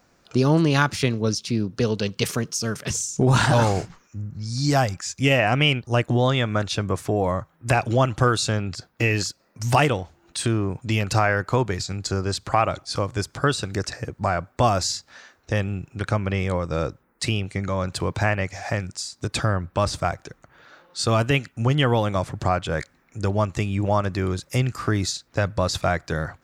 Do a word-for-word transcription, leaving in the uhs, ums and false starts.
The only option was to build a different service. Wow. Oh, yikes. Yeah, I mean, like William mentioned before, that one person is vital to the entire code base and to this product. So if this person gets hit by a bus, then the company or the team can go into a panic, hence the term bus factor. So I think when you're rolling off a project, the one thing you want to do is increase that bus factor